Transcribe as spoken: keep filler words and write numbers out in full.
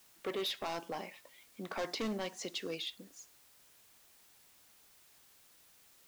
British wildlife in cartoon-like situations.